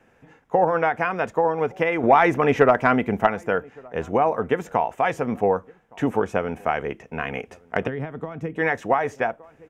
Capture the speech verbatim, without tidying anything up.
Korhorn dot com, that's Korhorn with K. Wise Money Show dot com, you can find us there as well, or give us a call, five seven four, two four seven, five eight nine eight. All right, there you have it. Go ahead and take your next wise step.